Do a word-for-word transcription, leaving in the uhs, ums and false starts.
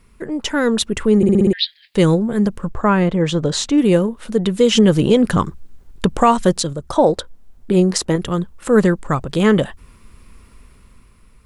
certain terms between the film and the proprietors of the studio for the division of the income, the profits of the cult being spent on further propaganda.